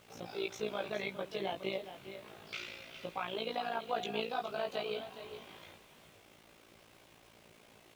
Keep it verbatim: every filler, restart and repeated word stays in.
सब एक से बढ़कर एक बच्चे लाते हैं। तो पालने के लिए अगर आपको अजमेर का बकरा चाहिए